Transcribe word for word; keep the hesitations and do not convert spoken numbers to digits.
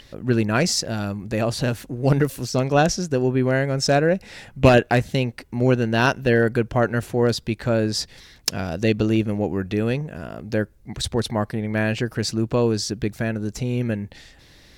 really nice. Um, they also have wonderful sunglasses that we'll be wearing on Saturday. But I think more than that, they're a good partner for us because uh, they believe in what we're doing. Uh, their sports marketing manager, Chris Lupo, is a big fan of the team, and